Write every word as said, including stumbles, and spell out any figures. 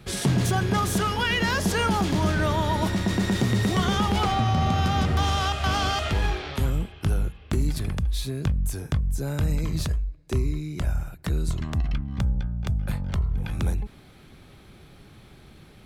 传统社会的失望莫容。有了一只狮子在山地亚克苏。